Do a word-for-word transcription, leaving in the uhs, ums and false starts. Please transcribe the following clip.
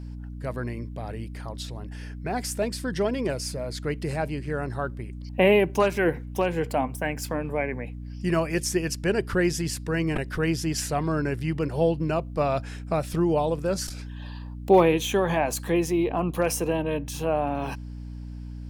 governing body council. And Max, thanks for joining us. Uh, it's great to have you here on Heartbeat. Hey, pleasure. Pleasure, Tom. Thanks for inviting me. You know, it's it's been a crazy spring and a crazy summer. And have you been holding up uh, uh, through all of this? Boy, it sure has. Crazy, unprecedented, uh,